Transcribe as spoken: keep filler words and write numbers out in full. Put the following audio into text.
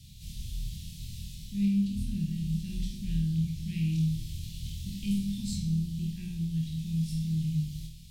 Twenty-seven felt round and prayed that if possible the hour might pass from him.